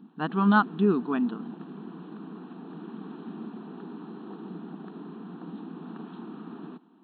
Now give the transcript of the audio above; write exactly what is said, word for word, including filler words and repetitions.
That will not do, Gwendolen.